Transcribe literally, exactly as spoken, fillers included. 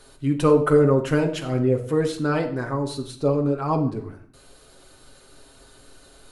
You told Colonel Trench on your first night in the House of Stone at Omdurman.